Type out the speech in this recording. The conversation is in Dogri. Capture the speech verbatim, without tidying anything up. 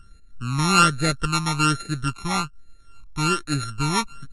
मैं आज अपने मवेशी दिखा तो इस दो